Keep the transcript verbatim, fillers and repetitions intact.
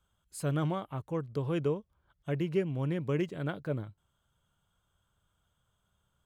ᱥᱟᱱᱟᱢᱟᱜ ᱟᱠᱚᱴ ᱫᱚᱦᱚᱭ ᱫᱚ ᱟᱹᱰᱤᱜᱮ ᱢᱚᱱᱮ ᱵᱟᱹᱲᱤᱡ ᱟᱱᱟᱜ ᱠᱟᱱᱟ ᱾